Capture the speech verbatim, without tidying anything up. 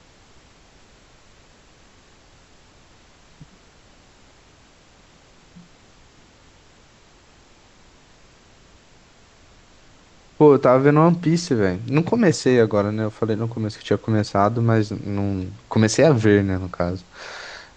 Pô, eu tava vendo One Piece, velho. Não comecei agora, né? Eu falei no começo que tinha começado, mas não. Comecei a ver, né, no caso.